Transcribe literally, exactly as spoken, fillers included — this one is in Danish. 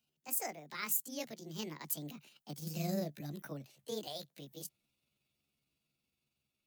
Der sidder du jo bare og stiger på dine hænder og tænker, at de lavede af blomkål. Det er da ikke bevidst.